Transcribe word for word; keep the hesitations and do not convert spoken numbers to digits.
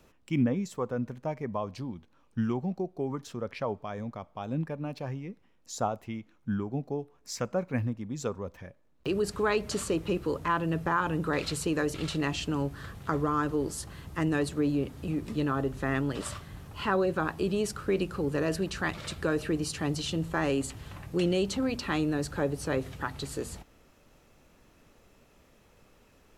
कि नई स्वतंत्रता के बावजूद लोगों को कोविड सुरक्षा उपायों का पालन करना चाहिए, साथ ही लोगों को सतर्क रहने की भी जरूरत है। It was great to see people out and about and great to see those international arrivals and those reunited families. However, it is critical that as we try to go through this transition phase, we need to retain those COVID-safe practices.